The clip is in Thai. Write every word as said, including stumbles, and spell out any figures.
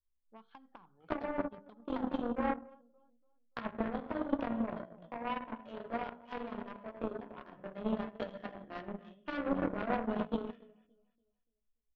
ว่าขั้นต่ำเลยค่ะจริงๆต้องจริงๆก็อาจจะไม่ค่อยมีกำหนดเพราะว่าทางเองก็พยายามนับก็จริงแต่ว่าอาจจะไม่ได้นับเยอะขนาดนั้นถ้ารู้สึกว่าเรามีจริง